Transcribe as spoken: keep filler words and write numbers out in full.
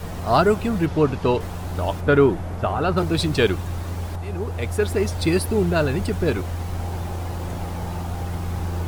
ఆరోగ్యం రిపోర్టుతో డాక్టరు చాలా సంతోషించారు. నేను ఎక్సర్సైజ్ చేస్తూ ఉండాలని చెప్పారు.